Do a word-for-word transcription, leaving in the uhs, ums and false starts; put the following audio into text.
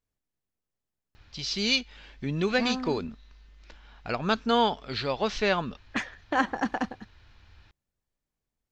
Ici, une nouvelle ah. icône. Alors maintenant, je referme.